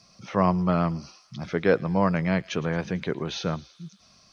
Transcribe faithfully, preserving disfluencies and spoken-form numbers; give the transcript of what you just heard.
from, um, I forget the morning actually, I think it was um,